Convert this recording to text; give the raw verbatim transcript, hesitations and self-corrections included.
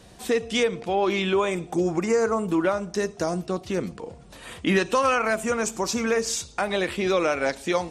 hace tiempo y lo encubrieron durante tanto tiempo. Y de todas las reacciones posibles han elegido la reacción